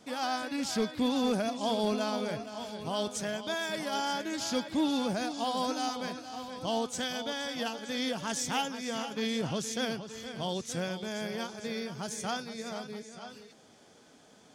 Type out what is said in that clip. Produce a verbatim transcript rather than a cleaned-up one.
यानी शुकूर है औला में पौछे में यानी शुकूर है औला में पौछे में यानी हसन यानी हुसैन पौछे में यानी हसन यानी